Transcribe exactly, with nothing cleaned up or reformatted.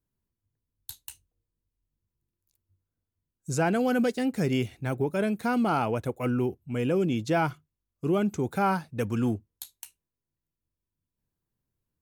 Zanen wani baƙin kare na ƙoƙarin kama wata ƙwallo mai launi ja, ruwan toka da bulu.